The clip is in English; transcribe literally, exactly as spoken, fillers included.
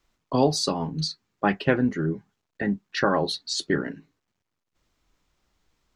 All songs by Kevin Drew and Charles Spearin.